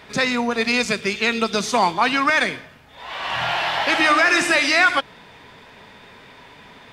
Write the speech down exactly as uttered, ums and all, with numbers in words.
Tell you what it is at the end of the song. Are you ready? If you're ready, say yeah.